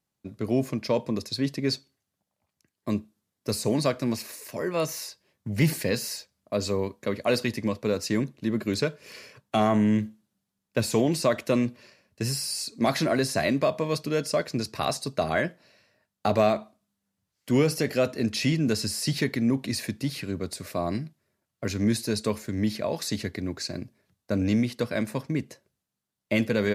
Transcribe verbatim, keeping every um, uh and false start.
Beruf und Job und dass das wichtig ist. Und der Sohn sagt dann was voll was Wiffes, also glaube ich alles richtig gemacht bei der Erziehung, liebe Grüße. Ähm, der Sohn sagt dann, das ist, mag schon alles sein, Papa, was du da jetzt sagst, und das passt total, aber du hast ja gerade entschieden, dass es sicher genug ist, für dich rüberzufahren, also müsste es doch für mich auch sicher genug sein. Dann nimm mich doch einfach mit. Entweder